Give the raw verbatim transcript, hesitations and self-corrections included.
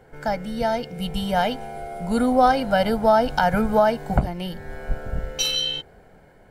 கதியாய் விதியாய் குருவாய் வருவாய் அருள்வாய் குகனே.